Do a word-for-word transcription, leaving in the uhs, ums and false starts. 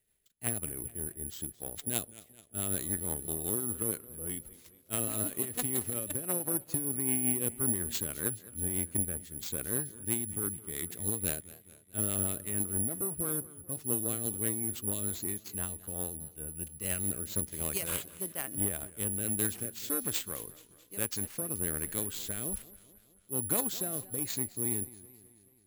Avenue here in Sioux Falls. Now, uh, you're going, well, where's that, babe? Uh, if you've uh, been over to the uh, Premier Center, the Convention Center, the Birdcage, all of that, uh, and remember where Buffalo Wild Wings was? It's now called uh, the Den or something like yes, that. Yes, the Den. Yeah, and then there's that service road yep. that's in front of there, and it goes south. Well, go south basically and